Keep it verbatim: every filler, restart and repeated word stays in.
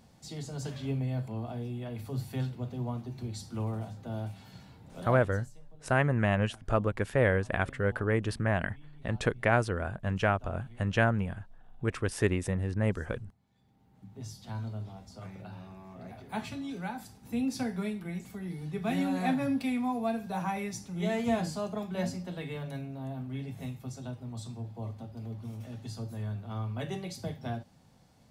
Years na sa G M A ako, I, I fulfilled what I wanted to explore at the... However, Simon managed the public affairs after a courageous manner and took Gazara and Joppa and Jamnia, which were cities in his neighborhood. This channel a lot, so... Uh, Actually, Raph, things are going great for you. Di ba yeah. yung M M K mo, one of the highest rated? Yeah, yeah. Sobrang blessing talaga yun, and I'm really thankful sa lahat ng mga sumuporta at nanood ng episode na yun. Um, I didn't expect that.